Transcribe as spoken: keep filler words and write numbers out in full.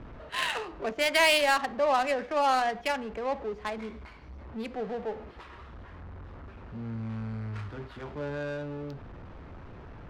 我现在有很多网友说叫你给我补彩礼，你补不补？嗯，都结婚